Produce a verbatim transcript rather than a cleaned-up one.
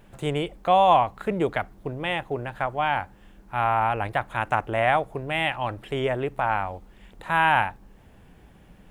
ทีนี้ก็ขึ้นอยู่กับคุณแม่คุณนะครับว่าหลังจากผ่าตัดแล้วคุณแม่อ่อนเพลียหรือเปล่าถ้า